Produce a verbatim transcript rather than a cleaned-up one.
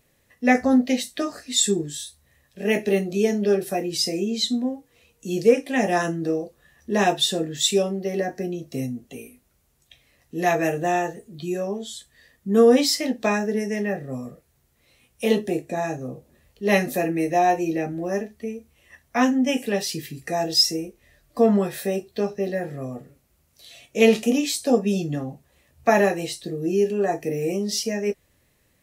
La contestó Jesús, reprendiendo el fariseísmo y declarando la absolución de la penitente. La verdad, Dios no es el padre del error. El pecado, la enfermedad y la muerte han de clasificarse como efectos del error. El Cristo vino para destruir la creencia de